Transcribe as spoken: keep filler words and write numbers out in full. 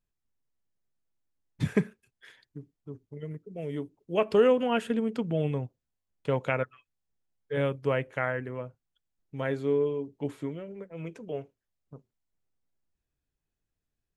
O filme é muito bom. E o, o ator eu não acho ele muito bom, não. Que é o cara é, do iCarly lá. Mas o, o filme é, é muito bom.